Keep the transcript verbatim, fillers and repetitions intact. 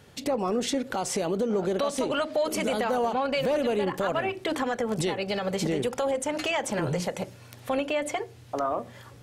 মানুষের কাছে আমাদের লোকের কাছে তথ্যগুলো পৌঁছে দিতে হবে। আবার একটু থামাতে হচ্ছে, আরেকজন আমাদের সাথে যুক্ত হয়েছেন। কে আছেন আমাদের সাথে? ফোনে কে আছেন? হ্যালো,